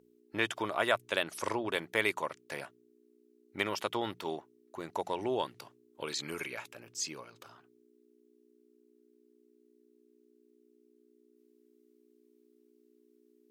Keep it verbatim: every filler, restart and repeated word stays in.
Nyt kun ajattelen Fruden pelikortteja, minusta tuntuu, kuin koko luonto olisi nyrjähtänyt sijoiltaan.